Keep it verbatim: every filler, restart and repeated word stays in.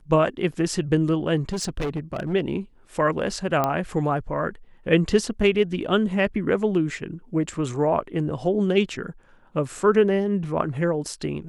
But if this had been little anticipated by many, far less had I, for my part, anticipated the unhappy revolution which was wrought in the whole nature of Ferdinand von Harrelstein.